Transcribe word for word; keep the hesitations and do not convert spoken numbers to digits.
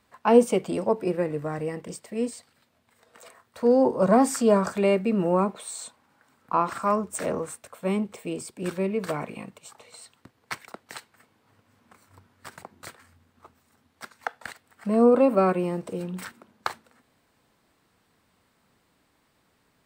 აი ესეთი იყო პირველი ვარიანტისთვის. თუ რა სიახლეები მოაქვს ახალ წელს თქვენთვის პირველი ვარიანტისთვის. მეორე ვარიანტი.